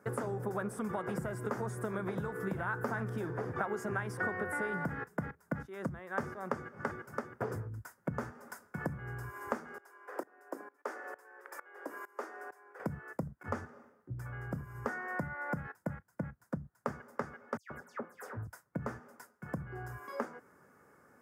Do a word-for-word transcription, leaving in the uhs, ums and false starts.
It's over when somebody says the customary lovely that. Thank you, that was a nice cup of tea. Cheers mate, nice one.